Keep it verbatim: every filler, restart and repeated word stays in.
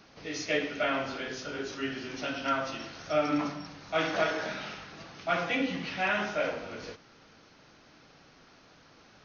escape the bounds of its, of its reader's intentionality. Um, I, I, I think you can fail politically.